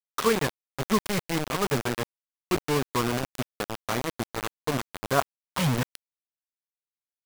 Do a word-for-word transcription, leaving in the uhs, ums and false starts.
ꯑꯩꯈꯣꯏꯅ ꯒ꯭ꯔꯨꯞꯀꯤ ꯇꯤꯝ ꯑꯃꯗ ꯂꯩꯕ ꯐꯨꯠꯕꯣꯜ ꯇꯣꯔꯅꯥꯃꯦꯟꯠꯀꯤ ꯐꯥꯏꯅꯦꯜ ꯌꯧꯔꯛꯄ ꯃꯇꯝꯗ ꯑꯩꯅ